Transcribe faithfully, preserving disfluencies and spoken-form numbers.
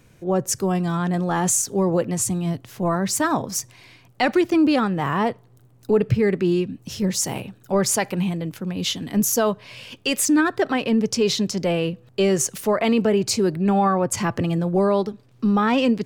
what's going on unless we're witnessing it for ourselves. Everything beyond that would appear to be hearsay or secondhand information. And so it's not that my invitation today is for anybody to ignore what's happening in the world. My invitation